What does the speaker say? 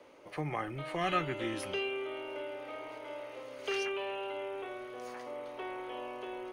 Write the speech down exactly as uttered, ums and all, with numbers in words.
von meinem Vater gewesen.